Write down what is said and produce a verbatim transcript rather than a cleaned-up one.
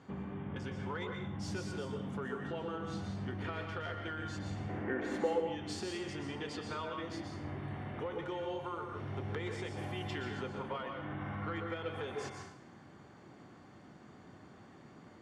is a great system for your plumbers, your contractors, your small cities and municipalities. I'm going to go over the basic features that provide great benefits